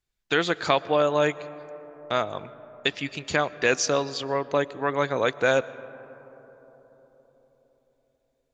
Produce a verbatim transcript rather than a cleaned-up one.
There's a couple I like. Um, if you can count Dead Cells as a roguelike, roguelike, I like that.